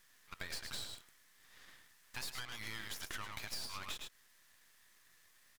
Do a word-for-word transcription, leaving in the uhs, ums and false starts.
Basics. This menu here is the drum kit selection.